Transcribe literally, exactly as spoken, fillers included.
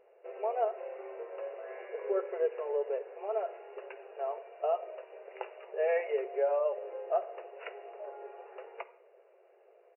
Come on up. Let's work for this one a little bit. Come on up. No, up. There you go. Up.